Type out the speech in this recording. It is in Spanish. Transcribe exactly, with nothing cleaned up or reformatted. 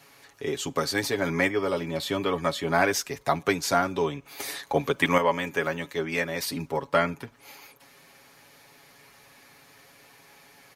Eh, su presencia en el medio de la alineación de los nacionales que están pensando en competir nuevamente el año que viene es importante.